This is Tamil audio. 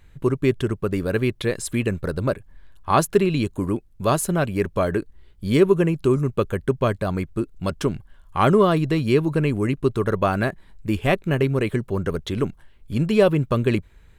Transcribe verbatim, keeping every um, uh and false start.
பொறுப்பேற்றிருப்பதை வரவேற்ற ஸ்வீடன் பிரதமர், ஆஸ்திரேலிய குழு, வாசனார் ஏற்பாடு, ஏவுகணை தொழில்நுட்ப கட்டுப்பாட்டு அமைப்பு மற்றும் அணு ஆயுத ஏவுகணை ஒழிப்பு தொடர்பான தி ஹேக் நடைமுறைகள் போன்றவற்றிலும் இந்தியாவின் பங்களிப்பை